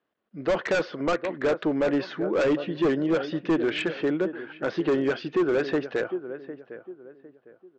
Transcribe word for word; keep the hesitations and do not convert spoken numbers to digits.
Dorcas McGatto-Malessou a étudié à l'université de Sheffield ainsi qu'à l'université de Leicester.